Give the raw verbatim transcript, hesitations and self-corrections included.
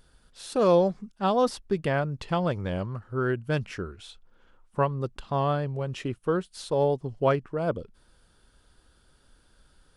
So Alice began telling them her adventures, from the time when she first saw the White Rabbit.